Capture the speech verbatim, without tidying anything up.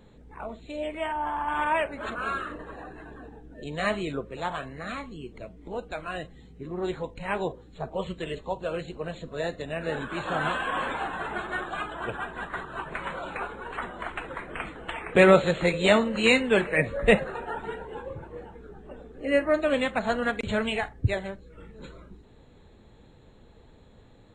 ¡Auxilio! Y nadie lo pelaba, nadie, puta madre. Y el burro dijo, ¿qué hago? Sacó su telescopio a ver si con eso se podía detener en el piso, ¿no? Pero se seguía hundiendo el pendejo. Y de pronto venía pasando una pinche hormiga, ya sabes.